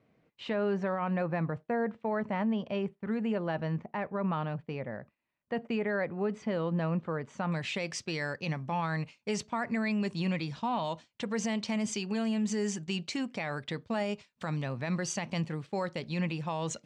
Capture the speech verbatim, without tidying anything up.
Shows are on November third, fourth, and the eighth through the eleventh at Romano Theater. The theater at Woods Hill, known for its summer Shakespeare in a Barn, is partnering with Unity Hall to present Tennessee Williams's The Two-Character Play from November second through fourth at Unity Hall's